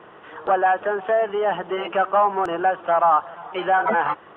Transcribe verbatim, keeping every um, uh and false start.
ولا تنسى إذ يهديك قوم إلى السرى إذا ما